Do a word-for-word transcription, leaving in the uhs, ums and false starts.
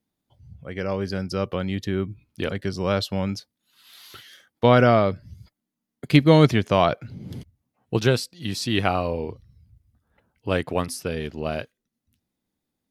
like it always ends up on YouTube, yeah, like as the last ones. But uh, keep going with your thought. Well, just you see how, like, once they let